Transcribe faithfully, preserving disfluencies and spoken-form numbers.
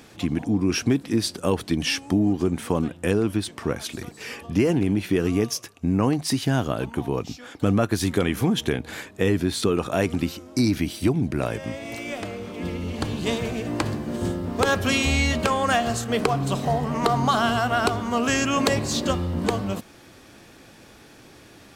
Die mit Udo Schmidt ist auf den Spuren von Elvis Presley. Der nämlich wäre jetzt neunzig Jahre alt geworden. Man mag es sich gar nicht vorstellen. Elvis soll doch eigentlich ewig jung bleiben.